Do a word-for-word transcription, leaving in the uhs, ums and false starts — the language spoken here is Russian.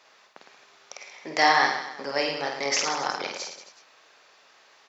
Да, говори матные слова, блядь.